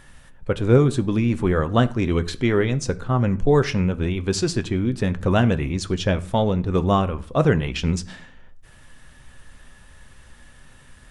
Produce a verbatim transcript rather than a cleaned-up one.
But to those who believe we are likely to experience a common portion of the vicissitudes and calamities which have fallen to the lot of other nations,